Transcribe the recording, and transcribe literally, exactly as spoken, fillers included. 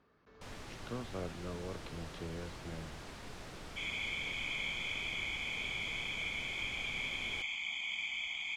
Что за отговорки интересные?